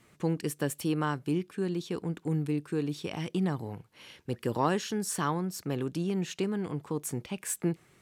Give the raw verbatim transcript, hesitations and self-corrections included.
Punkt ist das Thema willkürliche und unwillkürliche Erinnerung. Mit Geräuschen, Sounds, Melodien, Stimmen und kurzen Texten